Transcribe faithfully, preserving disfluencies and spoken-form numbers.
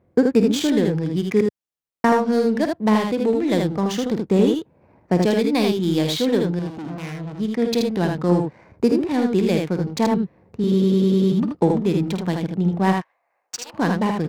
ước tính số lượng người di cư cao hơn gấp ba tới bốn lần con số thực tế. Và cho đến nay thì số lượng người tị nạn và di cư trên toàn cầu tính theo tỷ lệ phần trăm thì mức ổn định trong vài thập niên qua chiếm khoảng ba phần